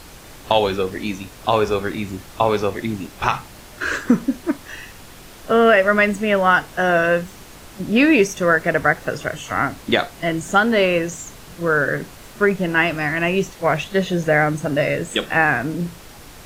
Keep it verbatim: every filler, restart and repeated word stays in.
Always over easy. Always over easy. Always over easy. Pop. Oh, it reminds me a lot of... You used to work at a breakfast restaurant. Yeah. And Sundays were freaking nightmare. And I used to wash dishes there on Sundays. Yep. Um,